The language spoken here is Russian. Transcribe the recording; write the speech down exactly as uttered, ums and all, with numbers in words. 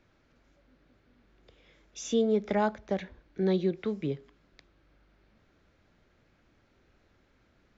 синий трактор на ютубе